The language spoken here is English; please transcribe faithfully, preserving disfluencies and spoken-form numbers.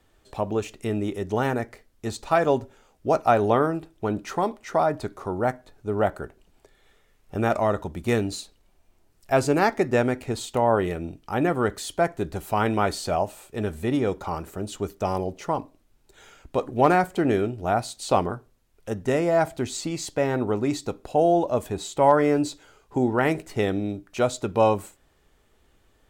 published in The Atlantic, is titled "What I Learned When Trump Tried to Correct the Record." And that article begins, "As an academic historian, I never expected to find myself in a video conference with Donald Trump. But one afternoon last summer, a day after C-SPAN released a poll of historians who ranked him just above..."